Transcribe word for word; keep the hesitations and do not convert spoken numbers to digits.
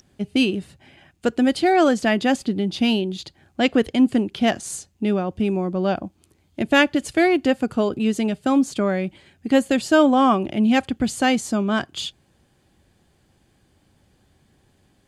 a thief, but the material is digested and changed, like with Infant Kiss, new L P more below. In fact, it's very difficult using a film story because they're so long and you have to precise so much.